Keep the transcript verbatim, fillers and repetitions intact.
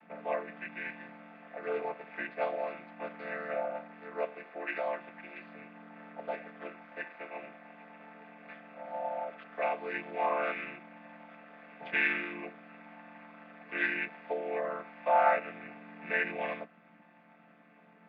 I'm already thinking I really want the Freetown ones, but they're, uh, they're roughly forty dollars a piece, and I'd like to put six of them. Uh, it's probably one, two, three, four, five, and maybe one on the